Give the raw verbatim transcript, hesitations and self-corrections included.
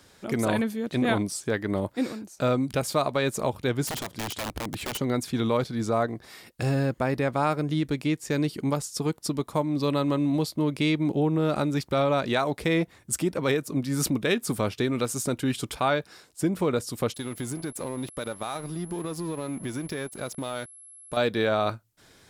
Genau, eine wird. in ja. uns, ja genau. In uns. Ähm, das war aber jetzt auch der wissenschaftliche Standpunkt. Ich höre schon ganz viele Leute, die sagen, äh, bei der wahren Liebe geht es ja nicht um was zurückzubekommen, sondern man muss nur geben, ohne Ansicht, bla bla. Ja, okay, es geht aber jetzt um dieses Modell zu verstehen und das ist natürlich total sinnvoll, das zu verstehen. Und wir sind jetzt auch noch nicht bei der wahren Liebe oder so, sondern wir sind ja jetzt erstmal bei der